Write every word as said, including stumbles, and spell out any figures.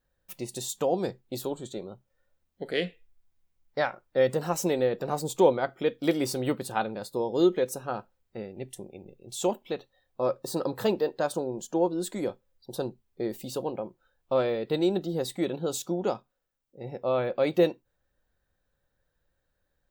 kraftigste storme i solsystemet. Okay. Ja, øh, den har sådan en øh, den har sådan en stor mørk plet, lidt ligesom Jupiter har den der store røde plet, så har øh, Neptun en, en sort plet, og sådan omkring den, der er sådan nogle store hvide skyer, som sådan øh, fiser rundt om. Og øh, den ene af de her skyer, den hedder Scooter, øh, og, og i den